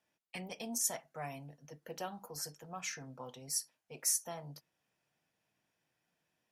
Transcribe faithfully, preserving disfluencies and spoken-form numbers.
In the insect brain, the peduncles of the mushroom bodies extend.